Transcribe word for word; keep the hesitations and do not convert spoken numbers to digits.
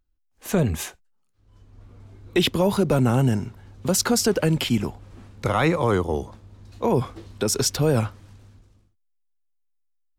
fünf. Ich brauche Bananen. Was kostet ein Kilo? Drei Euro. Oh, das ist teuer.